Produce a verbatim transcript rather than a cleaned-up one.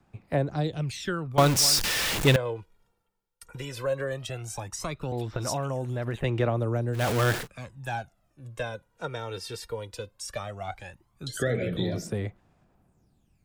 And I, I'm sure once, you know, these render engines like Cycles and Arnold and everything get on the render network, that that amount is just going to skyrocket. It's Great idea. Cool to see.